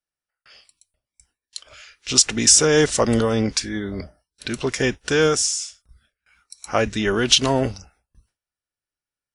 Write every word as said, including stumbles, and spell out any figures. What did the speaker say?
Just to be safe, I'm going to duplicate this, hide the original,